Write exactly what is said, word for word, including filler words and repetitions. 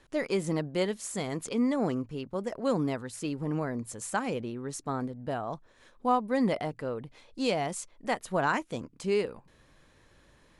There isn't a bit of sense in knowing people that we'll never see when we're in society, responded Belle, while Brenda echoed, yes, that's what I think too.